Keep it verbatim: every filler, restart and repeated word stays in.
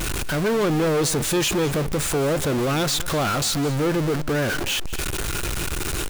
Everyone knows that fish make up the fourth and last class in the vertebrate branch.